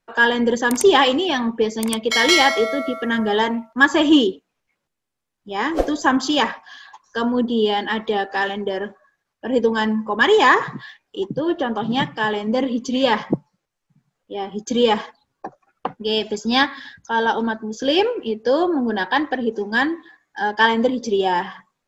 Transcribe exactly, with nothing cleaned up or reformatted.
kalender Syamsiah ini yang biasanya kita lihat itu di penanggalan Masehi. Ya, itu Syamsiah. Kemudian ada kalender perhitungan Komariah, itu contohnya kalender Hijriyah. Ya, Hijriyah. Oke, biasanya kalau umat muslim itu menggunakan perhitungan uh, kalender Hijriyah.